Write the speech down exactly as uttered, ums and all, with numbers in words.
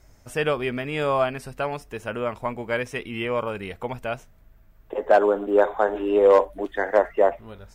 Cero, bienvenido a En Eso Estamos. Te saludan Juan Cucarese y Diego Rodríguez. ¿Cómo estás? ¿Qué tal? Buen día, Juan y Diego. Muchas gracias. Buenas.